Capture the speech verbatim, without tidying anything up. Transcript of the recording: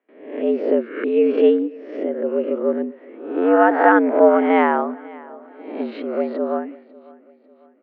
Piece of beauty, said the wicked woman. You are done for now. And she went away.